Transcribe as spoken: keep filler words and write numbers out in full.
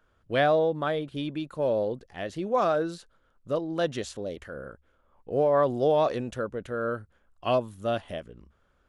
Well might he be called, as he was, the legislator, or law interpreter of the heaven.